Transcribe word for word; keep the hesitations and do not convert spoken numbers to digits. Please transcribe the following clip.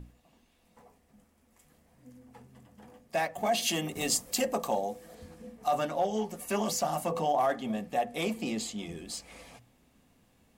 That question is typical of an old philosophical argument that atheists use